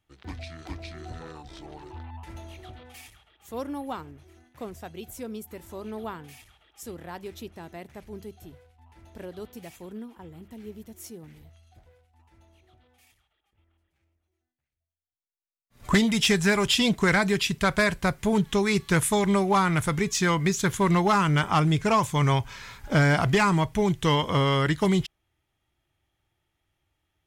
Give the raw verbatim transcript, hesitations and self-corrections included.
Forno One con Fabrizio mister Forno One su radio città aperta punto it. Prodotti da forno a lenta lievitazione. quindici e zero cinque radio città aperta punto it, Forno One, Fabrizio mister Forno One al microfono. Eh, abbiamo appunto eh, ricominciato